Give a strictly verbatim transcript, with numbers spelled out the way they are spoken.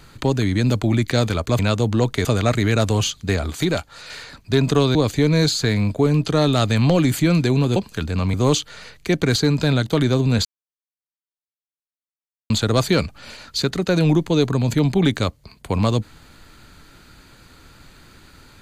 de vivienda pública de la Plaza Minado Bloque de la Ribera dos de Alcira. Dentro de actuaciones se encuentra la demolición de uno de el denominado dos, que presenta en la actualidad un estado de conservación. Se trata de un grupo de promoción pública formado